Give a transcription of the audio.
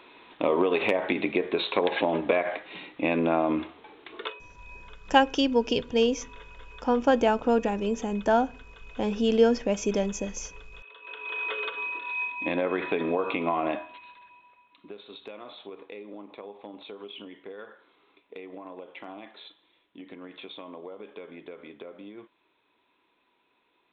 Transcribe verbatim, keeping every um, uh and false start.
uh, really happy to get this telephone back in um, Kaki Bukit Place, ComfortDelGro Driving Center, and Helios Residences. And everything working on it. This is Dennis with A one Telephone Service and Repair, A one Electronics. You can reach us on the web at w w w